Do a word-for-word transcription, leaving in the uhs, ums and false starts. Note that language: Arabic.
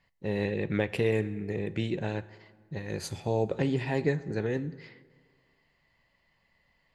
آه، مكان، آه، بيئة، آه، صحاب، أي حاجة زمان